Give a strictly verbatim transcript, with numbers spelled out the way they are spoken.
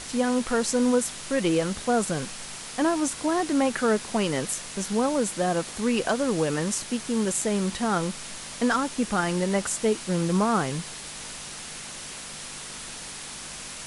young person was pretty and pleasant, and I was glad to make her acquaintance, as well as that of three other women speaking the same tongue and occupying the next stateroom to mine.